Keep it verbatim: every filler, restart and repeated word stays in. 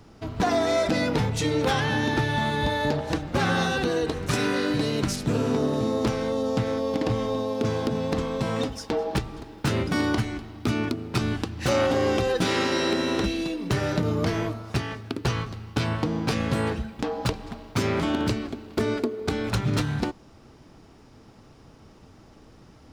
Baby, won't you ride, ride till it explodes. Heavy metal.